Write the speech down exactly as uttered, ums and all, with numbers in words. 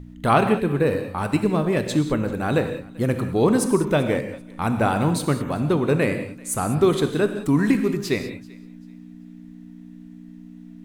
டார்கெட்டை விட அதிகமாவே அச்சீவ் பண்ணதுனால எனக்கு போனஸ் கொடுத்தாங்க. அந்த அனௌன்ஸ்மெண்ட் வந்த உடனே சந்தோஷத்துல துள்ளி குதிச்சேன்.